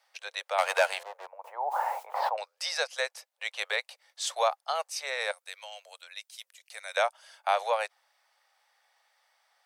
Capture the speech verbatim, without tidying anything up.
de départ et d'arrivée des mondiaux. Ils sont dix athlètes du Québec, soit un tiers des membres de l'équipe du Canada à avoir été